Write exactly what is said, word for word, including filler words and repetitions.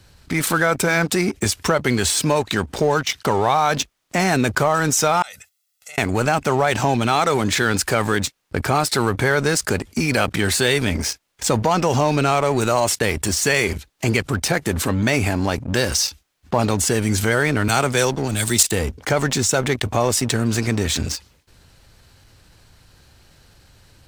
you forgot to empty is prepping to smoke your porch, garage, and the car inside. And without the right home and auto insurance coverage, the cost to repair this could eat up your savings. So bundle home and auto with Allstate to save and get protected from mayhem like this. Bundled savings vary and are not available in every state. Coverage is subject to policy terms and conditions.